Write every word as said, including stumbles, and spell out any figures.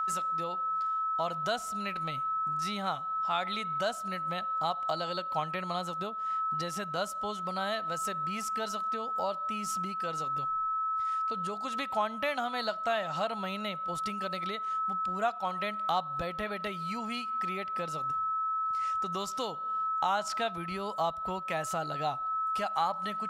दे सकते हो और दस मिनट में, जी हाँ हार्डली दस मिनट में आप अलग अलग कंटेंट बना सकते हो। जैसे दस पोस्ट बनाए वैसे बीस कर सकते हो और तीस भी कर सकते हो। तो जो कुछ भी कंटेंट हमें लगता है हर महीने पोस्टिंग करने के लिए, वो पूरा कंटेंट आप बैठे बैठे यूं ही क्रिएट कर सकते हो। तो दोस्तों आज का वीडियो आपको कैसा लगा? क्या आपने कुछ